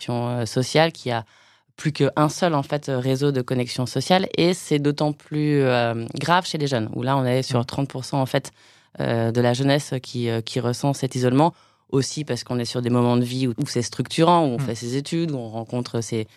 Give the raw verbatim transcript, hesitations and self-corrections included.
euh, sociale, qui a plus qu'un seul en fait réseau de connexion sociale, et c'est d'autant plus euh, grave chez les jeunes, où là on est sur trente pour cent en fait euh, de la jeunesse qui, euh, qui ressent cet isolement, aussi parce qu'on est sur des moments de vie où, où c'est structurant, où on mmh. fait ses études, où on rencontre ses,